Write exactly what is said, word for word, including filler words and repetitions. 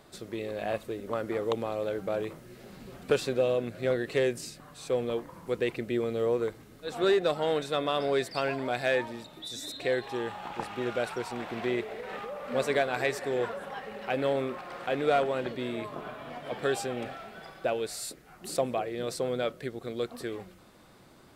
So being an athlete, you want to be a role model to everybody, especially the um, younger kids, show them the, what they can be when they're older. It's really in the home, just my mom always pounded in my head, just character, just be the best person you can be. Once I got into high school, I, known, I knew I wanted to be a person that was somebody, you know, someone that people can look to.